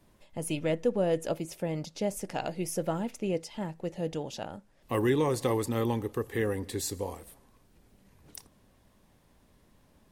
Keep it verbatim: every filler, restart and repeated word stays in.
As he read the words of his friend Jessica, who survived the attack with her daughter, I realised I was no longer preparing to survive.